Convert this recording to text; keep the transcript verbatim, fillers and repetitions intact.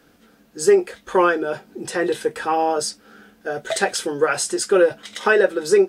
zinc primer intended for cars, uh, protects from rust. It's got a high level of zinc